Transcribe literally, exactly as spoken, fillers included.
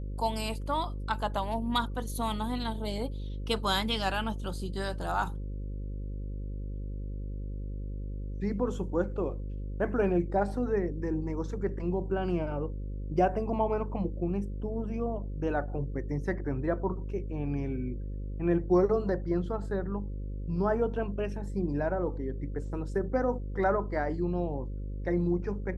con esto acatamos más personas en las redes que puedan llegar a nuestro sitio de trabajo. Sí, por supuesto. Por ejemplo, en el caso de, del negocio que tengo planeado, ya tengo más o menos como que un estudio de la competencia que tendría, porque en el, en el pueblo donde pienso hacerlo, no hay otra empresa similar a lo que yo estoy pensando hacer, pero claro que hay unos, que hay muchos